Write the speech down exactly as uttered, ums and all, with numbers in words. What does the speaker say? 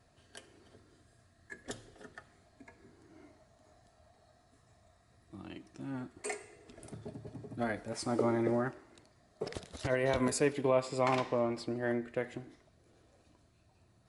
Like that. Alright, that's not going anywhere. I already have my safety glasses on. I'll put on some hearing protection.